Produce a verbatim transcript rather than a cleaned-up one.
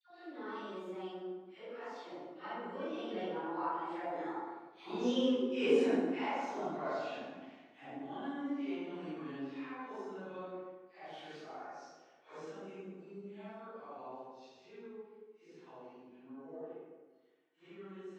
I'm really like I'm walking the treadmill. Penny is an excellent question, and one Daniel Newman tackles in the book Exercise, why something we never evolved to do is healthy and rewarding. He brings